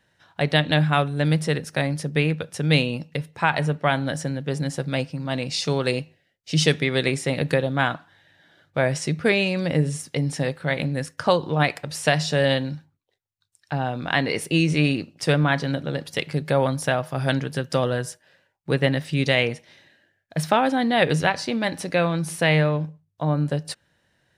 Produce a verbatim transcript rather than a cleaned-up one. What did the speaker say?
I don't know how limited it's going to be, but to me, if Pat is a brand that's in the business of making money, surely she should be releasing a good amount. Whereas Supreme is into creating this cult-like obsession. Um, and it's easy to imagine that the lipstick could go on sale for hundreds of dollars within a few days. As far as I know, it was actually meant to go on sale on the